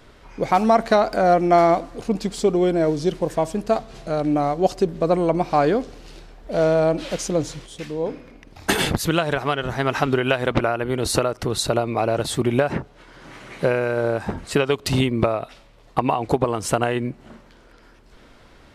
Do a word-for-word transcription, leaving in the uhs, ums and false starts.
waxaan marka runtii ku soo dhaweynayaa wasiirka warfaafinta waqti badan lama haayo excellency ku soo dhawow bismillahir rahmanir rahim alhamdulillahi rabbil alamin wassalatu wassalamu ala rasulillah sida ogtihiin ba ama aan ku balansanayn